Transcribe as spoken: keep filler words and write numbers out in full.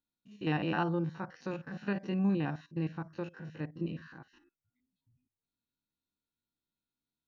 Ia, ei alw'n ffactor cyffredin mwyaf neu ffactor cyffredin uchaf.